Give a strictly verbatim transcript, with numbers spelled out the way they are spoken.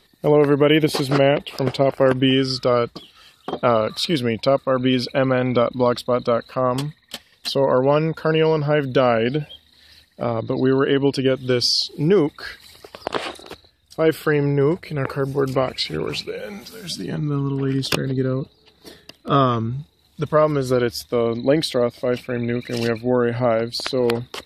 Hello everybody, this is Matt from top r bees dot uh, excuse me, top r bees m n dot blogspot dot com. So our one Carniolan hive died, uh, but we were able to get this nuke, five frame nuke in our cardboard box here. Where's the end? There's the end. The little lady's trying to get out. Um, the problem is that it's the Langstroth five frame nuke and we have Warre hives, so